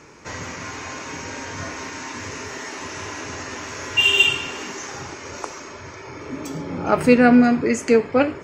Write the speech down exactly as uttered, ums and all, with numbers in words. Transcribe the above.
अब फिर हम इसके ऊपर